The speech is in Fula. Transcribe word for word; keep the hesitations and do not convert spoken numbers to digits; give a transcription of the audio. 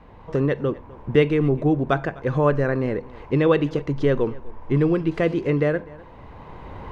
to neɗɗo begemo Gobou Baka e hoodere nere ina waɗi cekka jeegom ina wondi kadi e nder